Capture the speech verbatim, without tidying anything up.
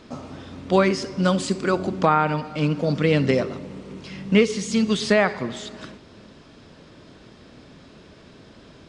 pois não se preocuparam em compreendê-la. Nesses cinco séculos,